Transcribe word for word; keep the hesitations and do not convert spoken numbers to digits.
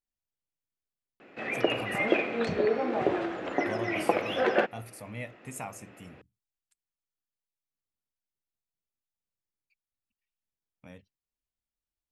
ستة وخمسين. غلط بس قريب. ألف وتسعمية وتسعة وستين. ماشي.